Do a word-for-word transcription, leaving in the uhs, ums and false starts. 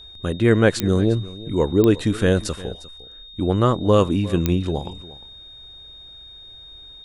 My dear Maximilian, you are really too fanciful. You will not love even me long.